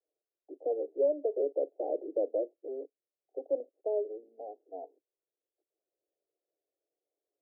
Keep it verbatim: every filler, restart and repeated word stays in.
Die Kommission berät derzeit über besten zukunftsweisenden Maßnahmen.